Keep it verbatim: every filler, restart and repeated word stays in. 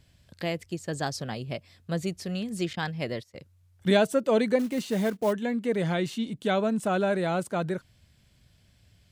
कैद की सजा सुनाई है। मजीद सुनिए ज़ीशान हैदर से। रियासत ओरेगन के शहर पोर्टलैंड के रिहायशी इक्यावन साला रियाज कादिर